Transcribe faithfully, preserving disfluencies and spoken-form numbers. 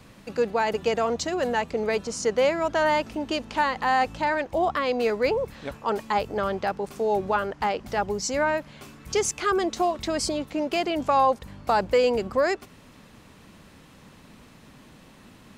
A good way to get onto, and they can register there, or they can give Ka uh, Karen or Amy a ring yep. on eight nine four four, one eight zero zero. Just come and talk to us, and you can get involved by being a group.